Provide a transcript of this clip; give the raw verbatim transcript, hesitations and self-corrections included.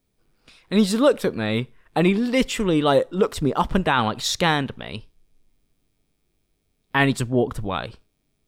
And he just looked at me, and he literally, like, looked me up and down, like, scanned me. And he just walked away.